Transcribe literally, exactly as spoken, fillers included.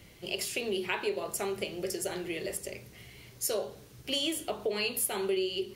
extremely happy about something which is unrealistic. So please appoint somebody